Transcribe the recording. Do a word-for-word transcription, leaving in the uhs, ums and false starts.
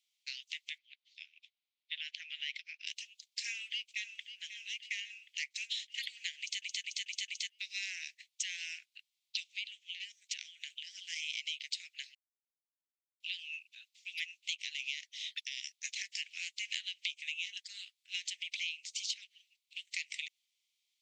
เราเต็มไปหมดเอ่อเวลาทำอะไรก็แบบเออทำกับข้าวด้วยกันดูหนังด้วยกันแต่ก็ถ้าดูหนังนี่จะนี่จะนี่จะนี่จะนี่จะเพราะว่าจะจบไม่ลงเรื่องจะเอาหนังเรื่องอะไรอันนี้ก็ชอบหนังเรื่องแบบโรแมนติกอะไรเงี้ยเออแต่ถ้าเกิดว่าเต้นอาราบิกอะไรเงี้ยแล้วก็เราจะมีเพลงที่ชอบร่วมร่วมกันคือ